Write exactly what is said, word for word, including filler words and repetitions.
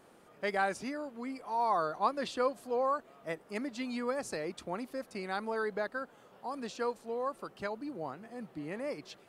Hey guys, here we are on the show floor at Imaging U S A twenty fifteen. I'm Larry Becker on the show floor for Kelby One and B and H.